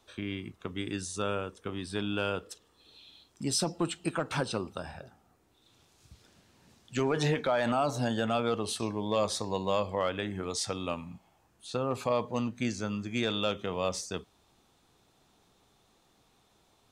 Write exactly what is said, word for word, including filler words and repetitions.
कभी इज्जत, कभी जिल्लत, ये सब कुछ इकट्ठा चलता है। जो वजह कायनात हैं जनाब रसूलुल्लाह सल्लल्लाहु अलैहि वसल्लम, सिर्फ आप उनकी ज़िंदगी अल्लाह के वास्ते